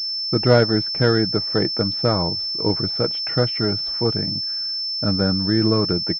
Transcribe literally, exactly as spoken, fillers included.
The drivers carried the freight themselves over such treacherous footing, and then reloaded the